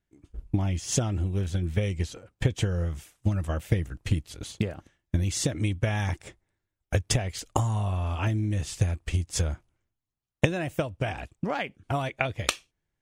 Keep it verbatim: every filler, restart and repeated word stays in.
my son, who lives in Vegas, a picture of one of our favorite pizzas. Yeah. And he sent me back a text, oh, I missed that pizza. And then I felt bad. Right. I'm like, okay,